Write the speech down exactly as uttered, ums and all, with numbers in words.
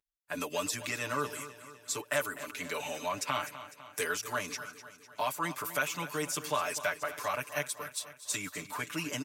And the ones who get in early so everyone can go home on time. There's Grainger, offering professional-grade supplies backed by product experts so you can quickly and